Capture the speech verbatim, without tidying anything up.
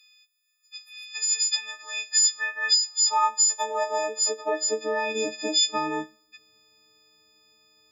The system of lakes, rivers, swamps, and wetlands supports a variety of fish fauna.